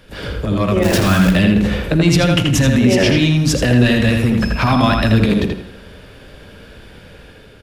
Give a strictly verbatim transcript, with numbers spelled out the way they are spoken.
a lot of yeah. the time. And and these young kids have these yeah. dreams, and they, they think, how am I ever going to